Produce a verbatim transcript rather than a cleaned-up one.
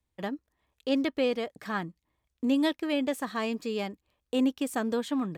Madam, എന്റെ പേര് ഖാൻ. നിങ്ങൾക്ക് വേണ്ട സഹായം ചെയ്യാൻ എനിക്ക് സന്തോഷമുണ്ട്.